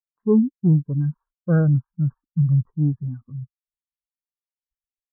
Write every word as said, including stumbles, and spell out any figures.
true eagerness, earnestness, and enthusiasm.